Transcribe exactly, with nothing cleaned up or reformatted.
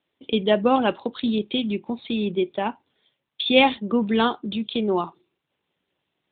est d'abord la propriété du conseiller d'État Pierre Gobelin-Duquesnoy.